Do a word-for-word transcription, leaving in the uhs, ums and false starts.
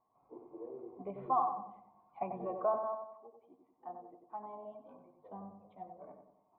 The front, hexagonal pulpit and the panelling in the tomb chamber.